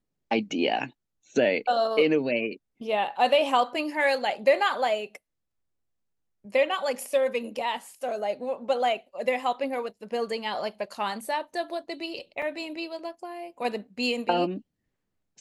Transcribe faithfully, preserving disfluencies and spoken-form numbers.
idea. So oh, in a way. Yeah. Are they helping her? Like, they're not like, they're not like serving guests or like, but like they're helping her with the building out like the concept of what the B Airbnb would look like, or the B and B. Um,